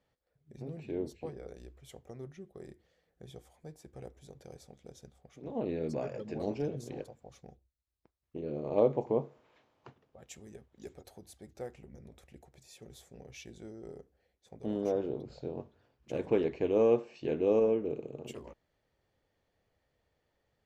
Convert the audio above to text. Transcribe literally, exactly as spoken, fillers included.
Mais sinon, Ok, niveau ok. sport, il y a, il y a plus sur plein d'autres jeux, quoi. Et, et sur Fortnite, c'est pas la plus intéressante, la scène, franchement. Non, il y a, C'est bah, il y même a la moins tellement de jeux. Il y a- intéressante, hein, franchement. il y a- Ah ouais, pourquoi? Ouais, tu vois, il y a, il y a pas trop de spectacles. Maintenant, toutes les compétitions, elles se font euh, chez eux. euh, Ils sont dans Hmm, leur ouais, chambre. j'avoue, c'est vrai. Tu Il y vas a voir quoi? Il y a Call of, il y a LoL. euh, Tu vas voir